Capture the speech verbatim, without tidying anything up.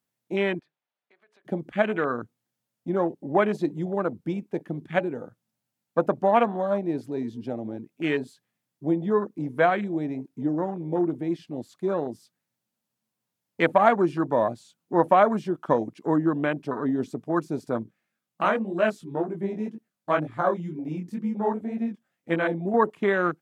And if it's a competitor, you know, what is it? You want to beat the competitor. But the bottom line is, ladies and gentlemen, is when you're evaluating your own motivational skills, if I was your boss, or if I was your coach, or your mentor, or your support system, I'm less motivated on how you need to be motivated, and I more care